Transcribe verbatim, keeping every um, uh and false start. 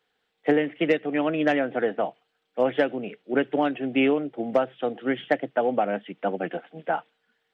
젤렌스키 대통령은 이날 연설에서 러시아군이 오랫동안 준비해온 돈바스 전투를 시작했다고 말할 수 있다고 밝혔습니다.